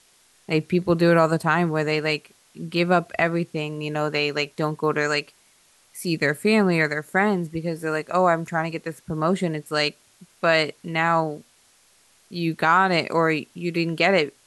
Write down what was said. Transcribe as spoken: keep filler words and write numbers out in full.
Like people do it all the time where they like give up everything, you know, they like don't go to like see their family or their friends because they're like, "Oh, I'm trying to get this promotion." It's like, but now you got it or you didn't get it